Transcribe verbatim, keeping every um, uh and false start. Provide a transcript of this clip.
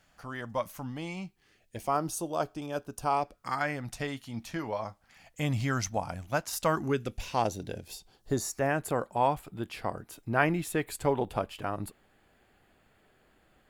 career. But for me, if I'm selecting at the top, I am taking Tua, and here's why. Let's start with the positives. His stats are off the charts. ninety-six total touchdowns.